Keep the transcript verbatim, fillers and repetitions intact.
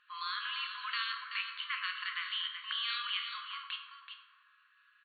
ಮಾರುಲಿ ಕೂಡ ಬೆಚ್ಚಿನ ಗಾತ್ರದಲ್ಲಿ ಮಿಯಾವ್ ಎಂದು ಮಿಕ್ಕಿ.